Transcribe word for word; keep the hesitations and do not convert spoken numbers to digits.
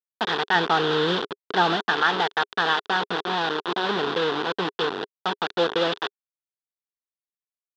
สถานการณ์ตอนนี้เราไม่สามารถแบกรับภาระจ้างพนักงานได้เหมือนเดิมได้จริงๆต้องขอโทษด้วยค่ะ